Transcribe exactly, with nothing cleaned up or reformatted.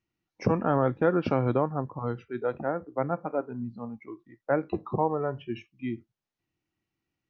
چون عملکرد شاهدان هم کاهش پیدا کرد و نه‌فقط به میزان جزئی، بلکه کاملا چشمگیر.